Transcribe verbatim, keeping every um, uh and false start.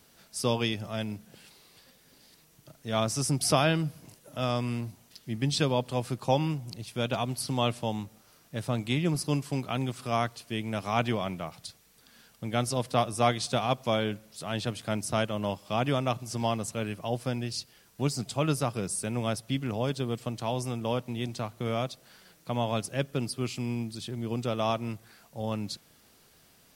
Sorry, ein, ja, es ist ein Psalm. Ähm, wie bin ich da überhaupt drauf gekommen? Ich werde ab und zu mal vom Evangeliumsrundfunk angefragt wegen einer Radioandacht. Und ganz oft da, sage ich da ab, weil eigentlich habe ich keine Zeit, auch noch Radioandachten zu machen, das ist relativ aufwendig. Obwohl es eine tolle Sache ist. Die Sendung heißt Bibel heute, wird von tausenden Leuten jeden Tag gehört. Kann man auch als App inzwischen sich irgendwie runterladen. Und